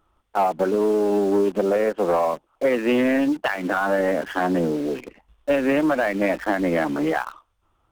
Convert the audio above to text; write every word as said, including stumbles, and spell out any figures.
အာဘလို့ဝေတယ်လဲဆိုတော့အဲစင်းတိုင်ထားတဲ့အခန်းတွေကိုဝေတယ်အဲစင်းမတိုင်တဲ့အခန်းတွေကမရ